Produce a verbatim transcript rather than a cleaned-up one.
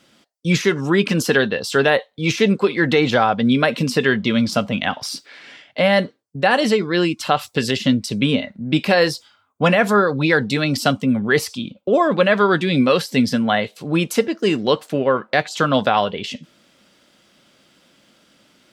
you should reconsider this, or that you shouldn't quit your day job and you might consider doing something else. And that is a really tough position to be in, because whenever we are doing something risky, or whenever we're doing most things in life, we typically look for external validation.